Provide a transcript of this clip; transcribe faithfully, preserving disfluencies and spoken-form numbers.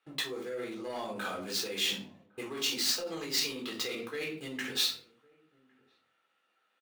into a very long conversation in which he suddenly seemed to take great interest.